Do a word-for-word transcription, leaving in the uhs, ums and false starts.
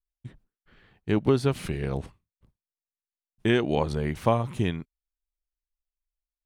It was a fail. It was a fucking